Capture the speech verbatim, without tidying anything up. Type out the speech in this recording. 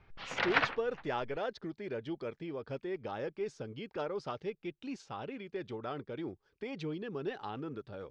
Stage પર ત્યાગરાજ કૃતિ રજૂ કરતી વખતે ગાયકે સંગીતકારો સાથે કેટલી સારી રીતે જોડાણ કર્યું તે જોઈને મને આનંદ થયો.